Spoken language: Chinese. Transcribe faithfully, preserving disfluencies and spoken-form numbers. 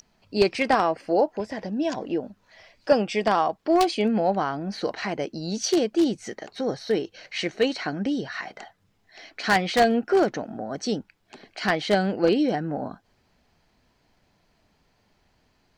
也知道佛菩萨的妙用，更知道波旬魔王所派的一切弟子的作祟是非常厉害的，产生各种魔境，产生违缘魔。